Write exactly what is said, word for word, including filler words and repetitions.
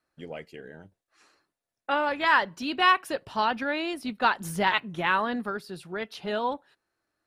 you like here, Aaron? Uh, yeah, D-backs at Padres. You've got Zach Gallen versus Rich Hill.